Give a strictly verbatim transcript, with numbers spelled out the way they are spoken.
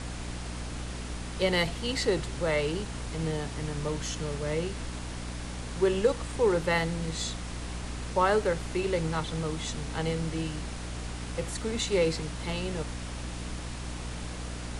in a heated way, in a, an emotional way, will look for revenge while they're feeling that emotion and in the excruciating pain of